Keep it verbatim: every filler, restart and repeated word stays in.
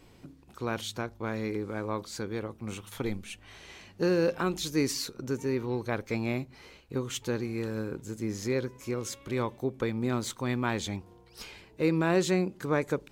claro está que vai, vai logo saber ao que nos referimos. Uh, antes disso, de divulgar quem é, eu gostaria de dizer que ele se preocupa imenso com a imagem. A imagem que vai captar